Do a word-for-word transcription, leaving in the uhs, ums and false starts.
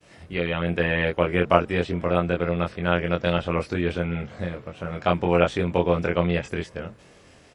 Y obviamente cualquier partido es importante, pero una final que no tengas a los tuyos en, eh, pues en el campo pues ha sido un poco, entre comillas, triste, ¿no?